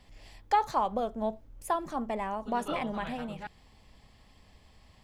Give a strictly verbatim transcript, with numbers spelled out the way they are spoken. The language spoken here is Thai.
ก็ขอเบิกงบซ่อมคอมไปแล้วบอสไม่อนุมัติให้เนี่ย